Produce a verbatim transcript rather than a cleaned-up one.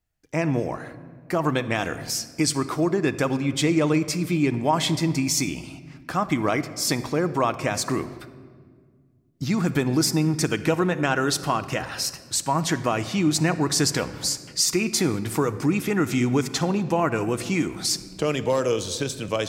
and more. Government Matters is recorded at W J L A T V in Washington, D C Copyright Sinclair Broadcast Group. You have been listening to the Government Matters podcast, sponsored by Hughes Network Systems. Stay tuned for a brief interview with Tony Bardo of Hughes. Tony Bardo is Assistant Vice